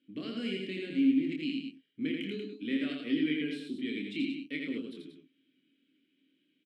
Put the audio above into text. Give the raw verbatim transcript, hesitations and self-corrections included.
బాగా ఎత్తైన దీని మీదకి మెట్లు లేదా ఎలివేటర్స్ ఉపయోగించి ఎక్కవచ్చు.